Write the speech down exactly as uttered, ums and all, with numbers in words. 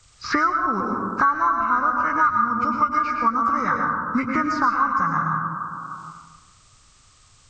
ᱥᱤᱣᱯᱩᱨ ᱛᱟᱞᱟ ᱵᱷᱟᱨᱚᱛ ᱨᱮᱱᱟᱜ ᱢᱚᱫᱽᱫᱷᱚᱯᱨᱚᱫᱮᱥ ᱯᱚᱱᱚᱛ ᱨᱮᱭᱟᱜ ᱢᱤᱫᱴᱮᱱ ᱥᱟᱦᱟᱨ ᱠᱟᱱᱟ।